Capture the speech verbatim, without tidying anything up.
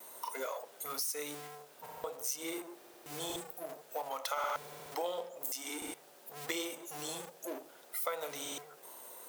Well, you say, bon Dieu ni ou. One more time. Bon Dieu be ni ou. Finally,